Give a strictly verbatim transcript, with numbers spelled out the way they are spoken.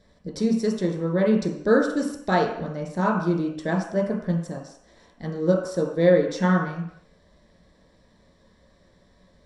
The two sisters were ready to burst with spite when they saw Beauty dressed like a princess and look so very charming.